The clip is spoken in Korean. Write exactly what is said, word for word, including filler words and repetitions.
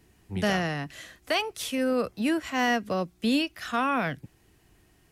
네. Thank you. You have a big heart.